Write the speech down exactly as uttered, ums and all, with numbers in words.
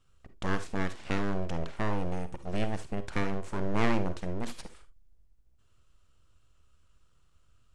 Doth not hound and harry me, but leaveth me time for merriment and mischief.